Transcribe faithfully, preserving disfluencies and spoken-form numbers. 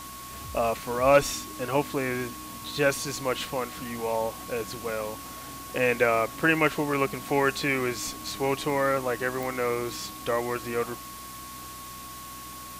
uh, for us, and hopefully just as much fun for you all as well. And uh, pretty much what we're looking forward to is SWTOR, like everyone knows, Star Wars The Old Republic.